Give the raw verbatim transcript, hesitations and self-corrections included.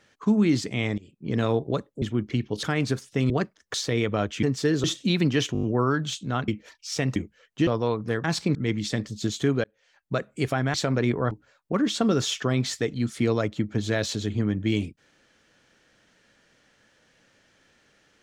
Who is Annie? You know, what would people, kinds of things, what say about you? Sentences, even just words, not sent to, just, although they're asking maybe sentences too, but but if I'm asking somebody, or what are some of the strengths that you feel like you possess as a human being?